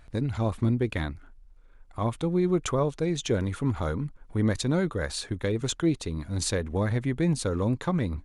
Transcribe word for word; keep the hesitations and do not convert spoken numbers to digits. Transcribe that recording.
Then Halfman began. After we were twelve days' journey from home, we met an ogress who gave us greeting and said, "Why have you been so long coming?